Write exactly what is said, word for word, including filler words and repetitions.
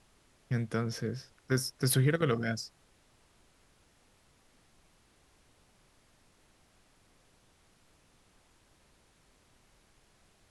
Entonces, te, te sugiero que lo veas.